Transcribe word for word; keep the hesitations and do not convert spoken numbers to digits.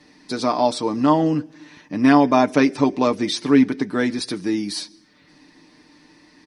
as I also am known. And now abide faith, hope, love, these three, but the greatest of these